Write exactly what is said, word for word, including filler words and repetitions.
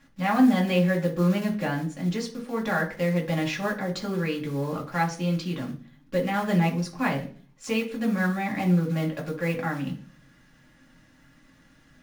Now and then they heard the booming of guns, and just before dark there had been a short artillery duel across the Antietam, but now the night was quiet, save for the murmur and movement of a great army.